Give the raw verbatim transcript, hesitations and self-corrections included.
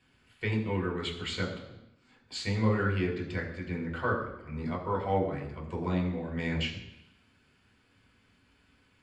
Faint odor was perceptible, the same odor he had detected in the carpet on the upper hallway of the Langmore mansion.